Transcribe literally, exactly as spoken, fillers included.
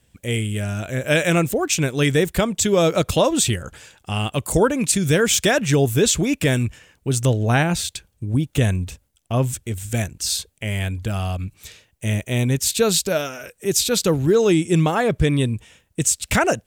A uh, and unfortunately, they've come to a, a close here. Uh, according to their schedule, this weekend was the last weekend of events, and um, and, and it's just uh, it's just a really, in my opinion, it's kind of